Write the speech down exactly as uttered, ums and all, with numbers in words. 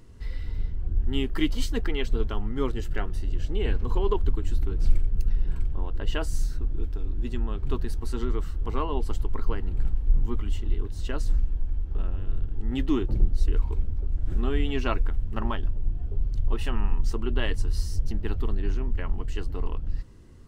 Не критично, конечно, ты там мерзнешь прямо сидишь. Нет, ну холодок такой чувствуется. Вот. А сейчас, это, видимо, кто-то из пассажиров пожаловался, что прохладненько. Выключили. И вот сейчас э, не дует сверху, но и не жарко. Нормально. В общем, соблюдается температурный режим, прям вообще здорово.